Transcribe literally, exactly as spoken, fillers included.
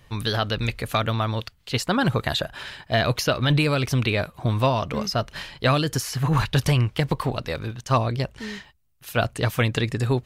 vi hade mycket fördomar mot kristna människor kanske eh, också. Men det var liksom det hon var då. Mm. Så att jag har lite svårt att tänka på K D överhuvudtaget. Mm. För att jag får inte riktigt ihop